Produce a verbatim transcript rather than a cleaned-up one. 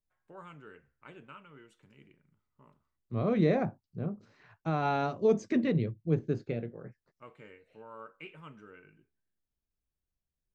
four hundred. I did not know he was Canadian. Huh. Oh yeah. No. Uh, let's continue with this category. Okay, for eight hundred.